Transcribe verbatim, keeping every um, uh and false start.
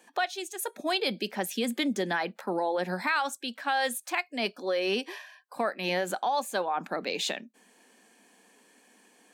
But she's disappointed because he has been denied parole at her house because technically Courtney is also on probation.